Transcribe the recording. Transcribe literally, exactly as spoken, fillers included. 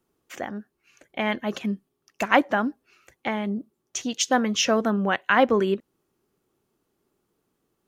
them, and I can guide them and teach them and show them what I believe.